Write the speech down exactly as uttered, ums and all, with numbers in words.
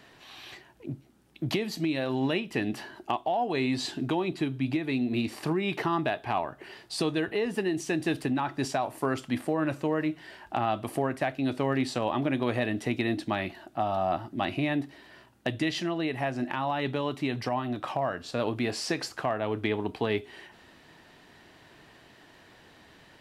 gives me a latent, uh, always going to be giving me three combat power. So there is an incentive to knock this out first before an authority, uh, before attacking authority. So I'm going to go ahead and take it into my, uh, my hand. Additionally, it has an ally ability of drawing a card. So that would be a sixth card I would be able to play.